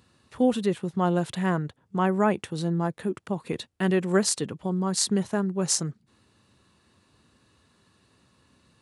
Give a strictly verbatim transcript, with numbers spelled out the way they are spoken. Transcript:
ported it with my left hand. My right was in my coat pocket, and it rested upon my Smith and Wesson.